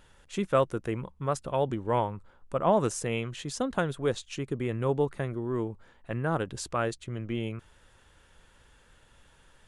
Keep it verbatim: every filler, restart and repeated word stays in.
She felt that they must all be wrong, but all the same, she sometimes wished she could be a noble kangaroo and not a despised human being.